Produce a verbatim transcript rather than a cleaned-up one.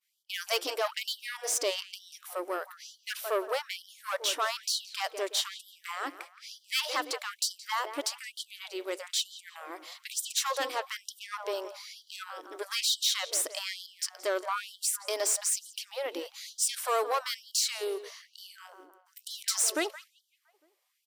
You know, they can go anywhere in the state for work. But for women who are trying to get their children back, they have to go to that particular community where their children are, because their children have been developing, you know, relationships and their lives in a specific community. So for a woman to, you know, to spring